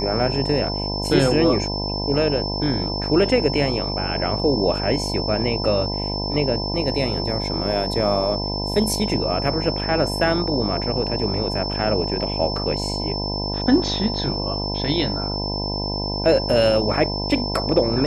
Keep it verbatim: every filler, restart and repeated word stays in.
原来是这样。其实你说除了嗯，除了这个电影吧，然后我还喜欢那个那个那个电影叫什么呀？叫《分歧者》，他不是拍了三部嘛，之后他就没有再拍了，我觉得好可惜。分歧者谁演的？呃呃，我还真搞不懂。